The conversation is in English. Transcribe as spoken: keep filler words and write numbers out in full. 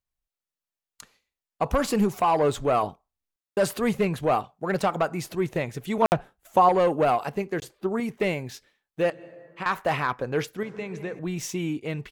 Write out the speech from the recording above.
A person who follows well does three things well. We're going to talk about these three things. If you want to follow well, I think there's three things that have to happen. There's three things that we see in